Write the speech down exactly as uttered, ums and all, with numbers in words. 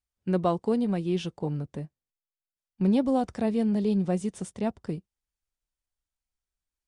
на балконе моей же комнаты. Мне было откровенно лень возиться с тряпкой,